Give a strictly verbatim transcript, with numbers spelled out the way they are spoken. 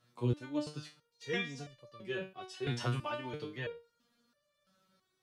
그거 들고 왔을 때 제일 인상 깊었던 게, 아 제일 자주 많이 보였던 게